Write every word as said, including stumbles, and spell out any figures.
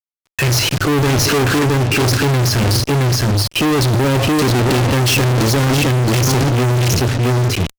As he couldn't still couldn't his innocence, innocence, he was brought to the detention, presumption, and unity of unity.